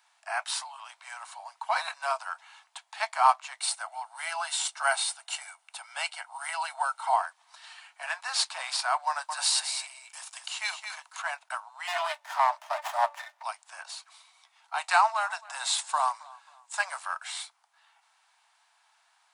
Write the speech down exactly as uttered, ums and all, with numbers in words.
Absolutely beautiful, and quite another to pick objects that will really stress the cube, to make it really work hard. And in this case, I wanted to see if the cube could print a really complex object like this. I downloaded this from Thingiverse.